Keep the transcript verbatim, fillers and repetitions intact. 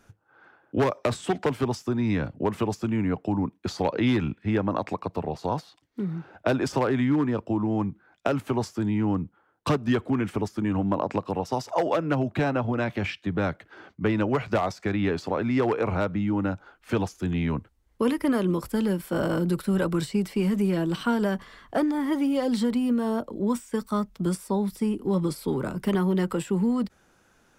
والسلطة الفلسطينية والفلسطينيون يقولون إسرائيل هي من أطلقت الرصاص. الإسرائيليون يقولون الفلسطينيون قد يكون الفلسطينيون هم من أطلق الرصاص، أو أنه كان هناك اشتباك بين وحدة عسكرية إسرائيلية وإرهابيون فلسطينيون. ولكن المختلف دكتور أبو رشيد في هذه الحالة أن هذه الجريمة وثقت بالصوت وبالصورة، كان هناك شهود